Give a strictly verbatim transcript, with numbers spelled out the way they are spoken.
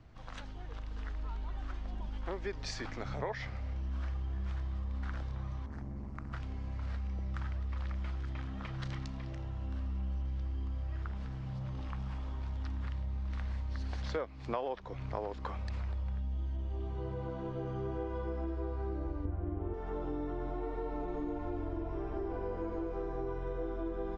Ну, вид действительно хорош. Все, на лодку, на лодку.